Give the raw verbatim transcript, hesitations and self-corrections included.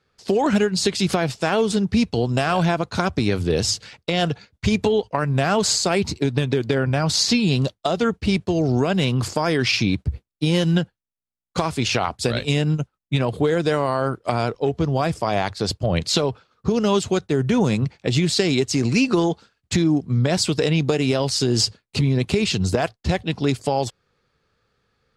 four hundred sixty-five thousand people now have a copy of this, and people are now cite, they're, they're now seeing other people running Firesheep in coffee shops and right. in, you know, where there are uh, open Wi-Fi access points. So who knows what they're doing? As you say, it's illegal to mess with anybody else's communications. That technically falls